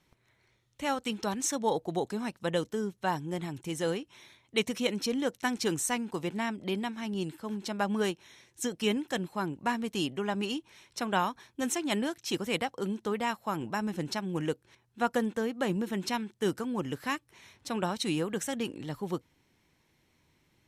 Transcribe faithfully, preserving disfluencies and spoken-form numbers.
Theo tính toán sơ bộ của Bộ Kế hoạch và Đầu tư và Ngân hàng Thế giới, để thực hiện chiến lược tăng trưởng xanh của Việt Nam đến năm hai nghìn không trăm ba mươi, dự kiến cần khoảng ba mươi tỷ đô la Mỹ, trong đó ngân sách nhà nước chỉ có thể đáp ứng tối đa khoảng ba mươi phần trăm nguồn lực và cần tới bảy mươi phần trăm từ các nguồn lực khác, trong đó chủ yếu được xác định là khu vực